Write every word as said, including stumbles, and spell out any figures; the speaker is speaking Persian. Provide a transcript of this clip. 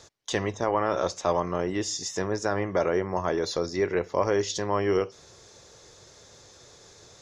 که میتواند از توانایی سیستم زمین برای مهیاسازی رفاه اجتماعی و